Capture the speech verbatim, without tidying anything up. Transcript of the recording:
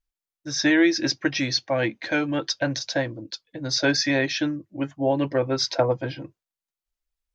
The series is produced by KoMut Entertainment in association with Warner Brothers Television.